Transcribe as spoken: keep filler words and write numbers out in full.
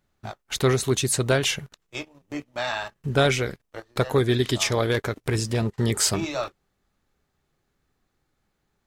Что же случится дальше? Даже такой великий человек, как президент Никсон,